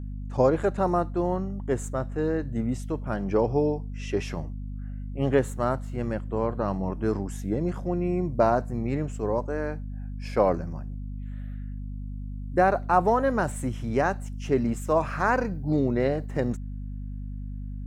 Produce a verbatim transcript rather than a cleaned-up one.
تاریخ تمدن قسمت دویست و پنجاه و شش. این قسمت یه مقدار در مورد روسیه میخونیم، بعد میریم سراغ شارلمانی. در اوان مسیحیت کلیسا هر گونه تمثال